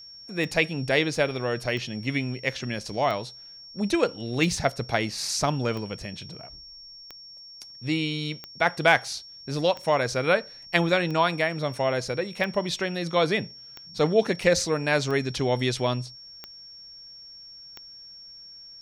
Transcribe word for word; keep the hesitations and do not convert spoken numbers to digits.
that they're taking Davis out of the rotation and giving extra minutes to Lyles, we do at least have to pay some level of attention to that. The back-to-backs. There's a lot Friday, Saturday. And with only nine games on Friday, Saturday, you can probably stream these guys in. So Walker Kessler and Naz Reid, the two obvious ones.